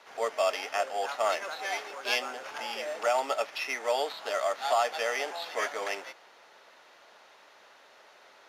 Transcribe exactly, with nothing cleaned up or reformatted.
or body at all times. In the realm of chi rolls, there are five variants for going